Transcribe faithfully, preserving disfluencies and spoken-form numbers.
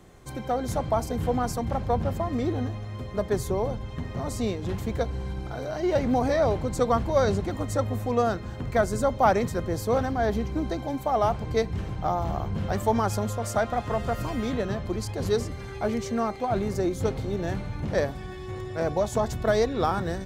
O hospital ele só passa a informação para a própria família, né, da pessoa. Então assim, a gente fica... Aí, aí, morreu? Aconteceu alguma coisa? O que aconteceu com fulano? Porque às vezes é o parente da pessoa, né? Mas a gente não tem como falar, porque a, a informação só sai para a própria família, né? Por isso que às vezes a gente não atualiza isso aqui, né? É, é boa sorte para ele lá, né?